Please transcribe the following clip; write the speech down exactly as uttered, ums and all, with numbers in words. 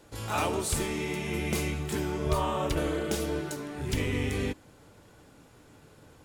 I will seek to honor